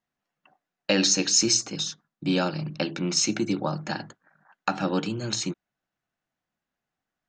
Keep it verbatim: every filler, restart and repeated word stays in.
Els sexistes violen el principi d'igualtat afavorint els individus.